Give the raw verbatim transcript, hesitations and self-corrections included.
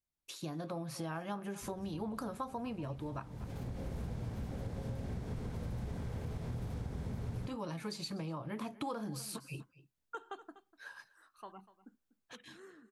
甜的东西啊，要么就是蜂蜜，我们可能放蜂蜜比较多吧。对我来说其实没有，那是它剁的很碎。好吧，好吧。